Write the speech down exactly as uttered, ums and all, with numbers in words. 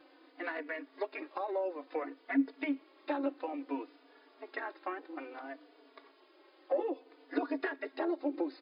and I've been looking all over for an empty telephone booth. I can't find one now. Oh, look at that, a telephone booth.